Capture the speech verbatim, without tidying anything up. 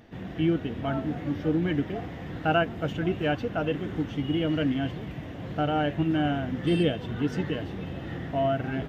পিওতে বা শোরুমে ঢুকে তারা কাস্টাডিতে আছে, তাদেরকে খুব শীঘ্রই আমরা নিয়ে আসবো। তারা এখন জেলে আছে, জেসিতে আছে। আর